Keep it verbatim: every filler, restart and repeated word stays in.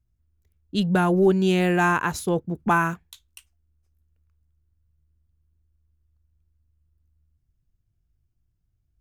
Ìgbà wo ni ẹ ra aṣọ pupa?